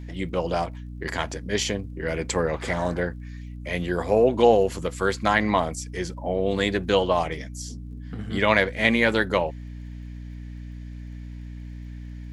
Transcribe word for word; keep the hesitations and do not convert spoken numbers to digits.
You build out your content mission, your editorial calendar, and your whole goal for the first nine months is only to build audience. Mm-hmm. You don't have any other goal.